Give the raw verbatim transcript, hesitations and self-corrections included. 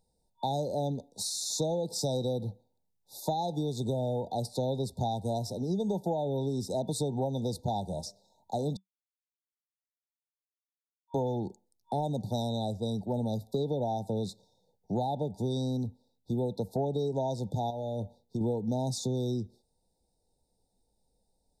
I am so excited. Five years ago, I started this podcast, and even before I released episode one of this podcast, I interviewed people on the planet, I think. One of my favorite authors, Robert Greene. He wrote The forty-eight Laws of Power. He wrote Mastery.